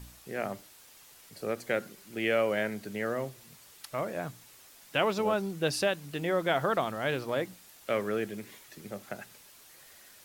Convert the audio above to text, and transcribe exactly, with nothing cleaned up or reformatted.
Yeah. So that's got Leo and De Niro. Oh, yeah. That was the one, the set De Niro got hurt on, right? His leg? Oh, really? Didn't, didn't know that.